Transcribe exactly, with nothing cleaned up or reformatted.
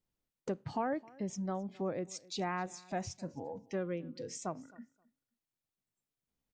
The park is known for its jazz festival during the summer.